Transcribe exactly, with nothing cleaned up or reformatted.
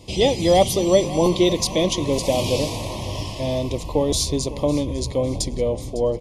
Yeah, you're absolutely right. One gate expansion goes down, Bitter. And of course, his opponent is going to go for